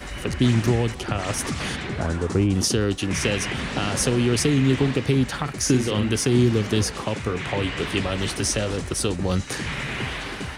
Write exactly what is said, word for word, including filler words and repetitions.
It's being broadcast, and the brain surgeon says, uh, so you're saying you're going to pay taxes on the sale of this copper pipe if you manage to sell it to someone?